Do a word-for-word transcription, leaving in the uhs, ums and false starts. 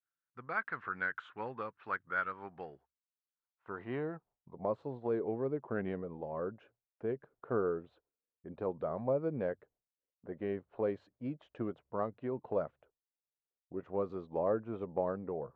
The back of her neck swelled up like that of a bull. For here, the muscles lay over the cranium in large, thick curves until down by the neck they gave place each to its bronchial cleft, which was as large as a barn door.